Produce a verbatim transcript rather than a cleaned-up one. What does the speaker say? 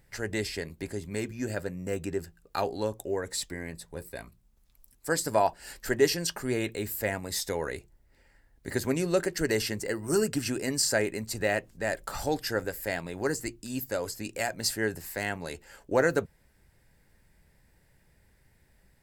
tradition because maybe you have a negative outlook or experience with them. First of all, traditions create a family story. Because when you look at traditions, it really gives you insight into that, that culture of the family. What is the ethos, the atmosphere of the family? What are the